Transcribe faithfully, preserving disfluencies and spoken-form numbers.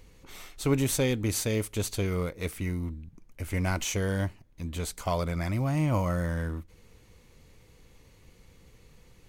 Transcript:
So would you say it'd be safe just to, if you if you're not sure, and just call it in anyway, or?